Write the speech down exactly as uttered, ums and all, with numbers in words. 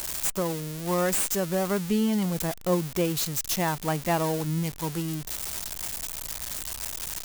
It's the worst I've ever been in with an audacious chap like that old Nickleby.